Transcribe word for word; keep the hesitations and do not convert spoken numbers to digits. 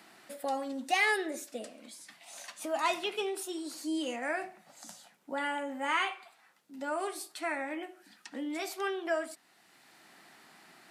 falling down the stairs. So as you can see here, while that those turn, when this one goes